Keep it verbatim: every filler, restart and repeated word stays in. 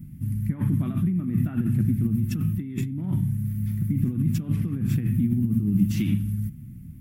che occupa la prima metà del capitolo diciottesimo, capitolo diciotto, versetti uno dodici.